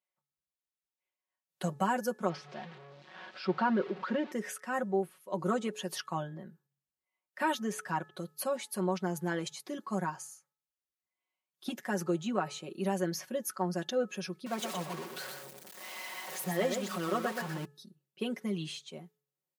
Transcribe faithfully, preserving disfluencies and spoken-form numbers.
To bardzo proste. Szukamy ukrytych skarbów w ogrodzie przedszkolnym. Każdy skarb to coś, co można znaleźć tylko raz. Kitka zgodziła się i razem z Frycką zaczęły przeszukiwać ogród. Znaleźli kolorowe kamyki, piękne liście,